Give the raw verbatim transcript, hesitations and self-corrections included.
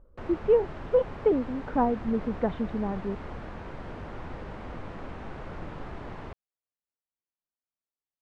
"You dear sweet baby!" cried Missus Gushington Andrews.